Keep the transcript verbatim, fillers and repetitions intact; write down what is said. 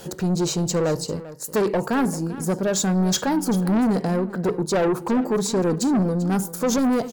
pięćdziesięciolecie. Z tej okazji zapraszam mieszkańców gminy Ełk do udziału w konkursie rodzinnym na stworzenie